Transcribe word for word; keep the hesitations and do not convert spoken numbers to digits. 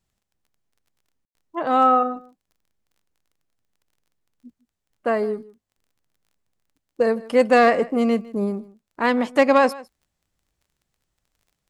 اه. طيب. طيب كده اتنين اتنين، انا محتاجة بقى.